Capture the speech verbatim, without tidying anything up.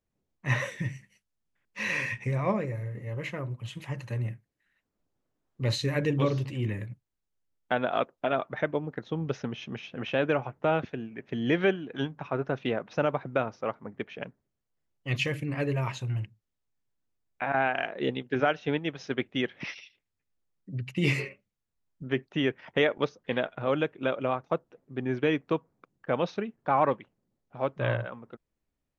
هي اه يا يا باشا، ام كلثوم في حته تانية، بس ادل برضو بص، تقيله يعني. انا انا بحب ام كلثوم، بس مش مش مش قادر احطها في ال... في الليفل اللي انت حاططها فيها، بس انا بحبها الصراحه، ما اكدبش يعني. يعني شايف ان ادل احسن منها آه يعني بتزعلش مني بس بكتير. بكتير؟ بكتير. هي بص، انا هقول لك، لو لو هتحط بالنسبه لي التوب كمصري كعربي، هحط اه. آه، ام كلثوم.